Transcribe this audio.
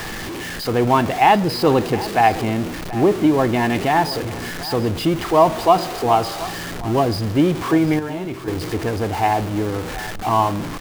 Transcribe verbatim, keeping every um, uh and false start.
So they wanted to add the silicates back in with the organic acid. So the G twelve plus plus was the premier antifreeze because it had your um,